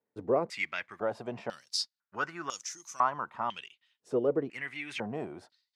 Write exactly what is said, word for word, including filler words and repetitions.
is brought to you by Progressive Insurance. Whether you love true crime or comedy, celebrity interviews or news,